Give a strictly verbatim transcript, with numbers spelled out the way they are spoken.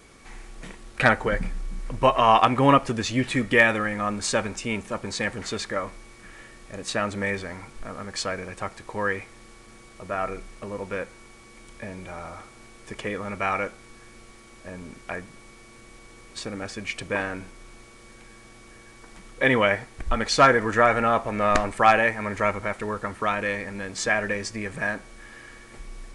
kind of quick. But uh, I'm going up to this YouTube gathering on the seventeenth up in San Francisco, and it sounds amazing. I'm excited. I talked to Corey about it a little bit, and uh, to Caitlin about it, and I sent a message to Ben. Anyway, I'm excited. We're driving up on the on Friday. I'm going to drive up after work on Friday, and then Saturday's the event.